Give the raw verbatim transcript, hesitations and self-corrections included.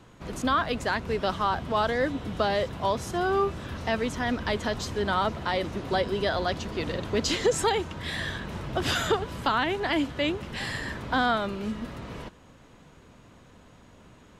It's not exactly the hot water, but also every time I touch the knob, I lightly get electrocuted, which is like fine, I think. Um,